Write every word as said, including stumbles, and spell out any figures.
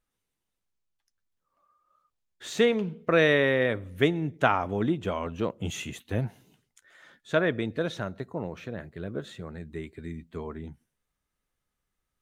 Sempre Ventavoli, Giorgio insiste, sarebbe interessante conoscere anche la versione dei creditori.